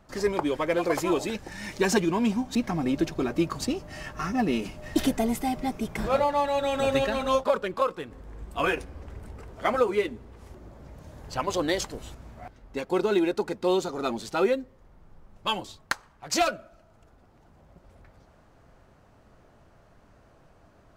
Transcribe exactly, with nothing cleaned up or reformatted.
Que se me olvidó pagar el recibo, ¿sí? ¿Ya desayunó, mijo? Sí, tamalito, chocolatico, ¿sí? Hágale. ¿Y qué tal está de platica? No, no, no, no, no, no, no, no, no, corten, corten. A ver, hagámoslo bien. Seamos honestos. De acuerdo al libreto que todos acordamos, ¿está bien? Vamos, ¡acción!